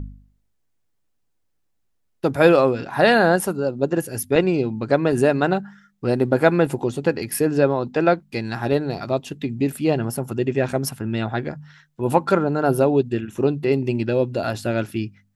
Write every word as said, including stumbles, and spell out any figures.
طب حلو قوي. حاليا انا لسه بدرس اسباني وبكمل زي ما انا، ويعني بكمل في كورسات الاكسل زي ما قلت لك، ان حاليا قطعت شوط كبير فيها، انا مثلا فاضل لي فيها خمسة في المية او حاجه. فبفكر ان انا ازود الفرونت اندنج ده وابدا اشتغل فيه.